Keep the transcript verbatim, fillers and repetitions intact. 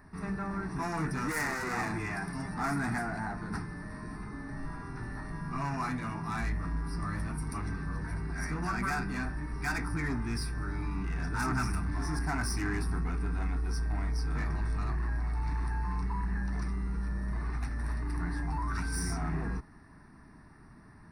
ten dollars? Oh, it does. Yeah, yeah, yeah. yeah. I don't know how it happened. Oh, I know. I sorry, that's a fucking program. Right, Still I got yeah. Gotta clear this room. Yeah, I don't is, have enough. This is kind of serious for both of them at this point. So. Okay, I'll shut up. Um,